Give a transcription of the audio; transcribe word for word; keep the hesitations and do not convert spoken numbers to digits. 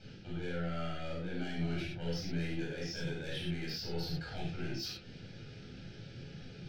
of their uh, their main monetary policy meeting that they said that they should be a source of confidence